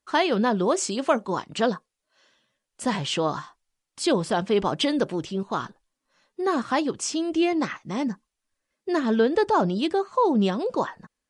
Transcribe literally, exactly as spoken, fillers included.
还有那罗媳妇儿管着了。再说啊，就算飞宝真的不听话了，那还有亲爹奶奶呢，哪轮得到你一个后娘管呢？